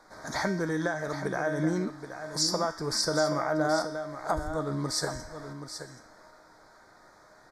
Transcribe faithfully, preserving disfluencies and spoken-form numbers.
الحمد لله رب العالمين، والصلاة والسلام على أفضل المرسلين.